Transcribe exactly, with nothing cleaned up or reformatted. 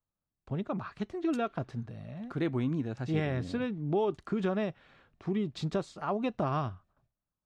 보니까 마케팅 전략 같은데. 그래 보입니다, 사실. 예, 쓰레 뭐 그 전에 둘이 진짜 싸우겠다.